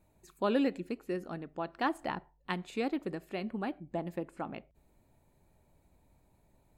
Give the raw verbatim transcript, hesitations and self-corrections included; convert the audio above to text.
Follow Little Fixes on your podcast app and share it with a friend who might benefit from it.